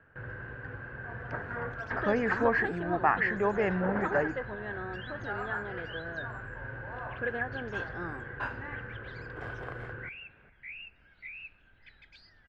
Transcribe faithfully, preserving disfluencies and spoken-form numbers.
可以说是遗物吧，是留给母女的。 그러긴 하던데, 응.